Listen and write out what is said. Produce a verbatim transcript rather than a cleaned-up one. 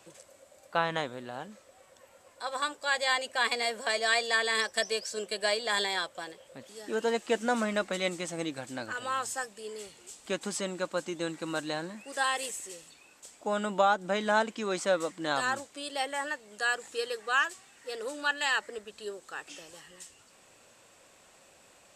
काहे नहीं भइल रहल? अब हम का जानी काहे नहीं भइल, आई लाला है देख सुन के गई लाला है अपन। ये बता कितना महीना पहले इनके संग घटना घटी? अमावस्या दिने केथु से इनके पति देव इनके मरले हन? उदारी से। कोनो बात भइल हाल की वैसा अपने आप दारू पी लेले हन, दारू पिए के बाद एनहु मरले अपने बेटियों काट लेले हन।